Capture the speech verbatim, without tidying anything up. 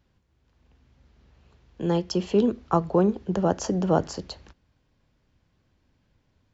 найти фильм огонь двадцать двадцать